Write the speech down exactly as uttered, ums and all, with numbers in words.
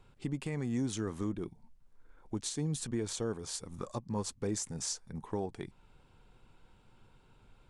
he became a user of voodoo, which seems to be a service of the utmost baseness and cruelty.